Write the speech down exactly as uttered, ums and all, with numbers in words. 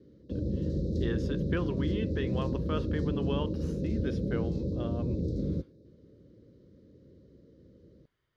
is it feels weird being one of the first people in the world to see this film. Um,